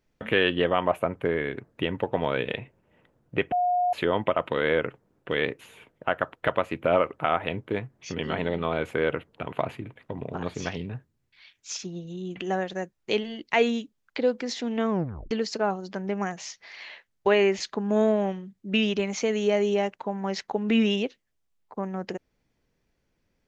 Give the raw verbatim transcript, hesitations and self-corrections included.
que llevan bastante tiempo como de, de preparación para poder, pues, a cap- capacitar a gente, que me imagino que Sí, no debe ser tan fácil como uno se fácil. imagina. Sí, la verdad, él ahí creo que es uno de los trabajos donde más puedes como vivir en ese día a día, cómo es convivir con otras.